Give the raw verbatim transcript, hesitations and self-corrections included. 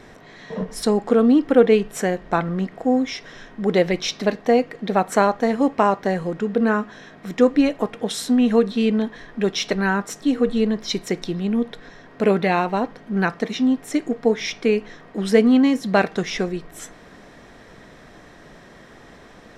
Soukromý prodejce pan Mikuš bude ve čtvrtek dvacátého pátého dubna v době od osmi hodin do čtrnácti hodin třicet minut prodávat na tržnici u pošty Uzeniny z Bartošovic.